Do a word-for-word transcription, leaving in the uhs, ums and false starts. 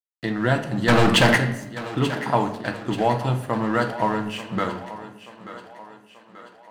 in red and yellow jacket looked out at the water from a red-orange boat.